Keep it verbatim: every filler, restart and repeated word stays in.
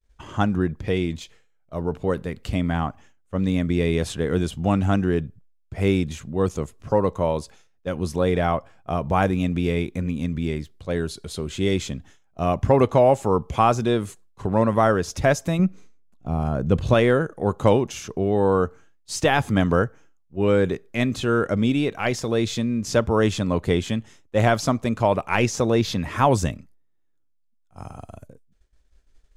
hundred page uh, report that came out from the N B A yesterday, or this one hundred page worth of protocols that was laid out uh, by the N B A and the N B A's Players Association. Uh, protocol for positive coronavirus testing. Uh, the player or coach or staff member would enter immediate isolation separation location. They have something called isolation housing. Uh,